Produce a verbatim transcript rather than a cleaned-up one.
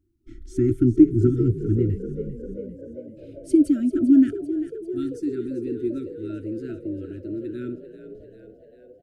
sẽ phân tích rõ hơn vấn đề này. Xin chào anh Phạm Huân ạ. Vâng, xin chào biên tập viên Thúy Ngọc và thính giả của Đài Tiếng nói Việt Nam.